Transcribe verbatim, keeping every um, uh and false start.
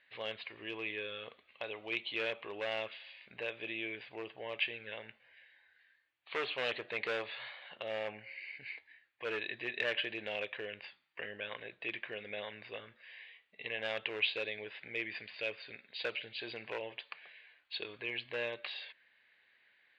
lines to really uh, either wake you up or laugh. That video is worth watching. Um, first one I could think of, um, but it, it, did, it actually did not occur in Springer Mountain. It did occur in the mountains, um, in an outdoor setting with maybe some substance, substances involved. So there's that.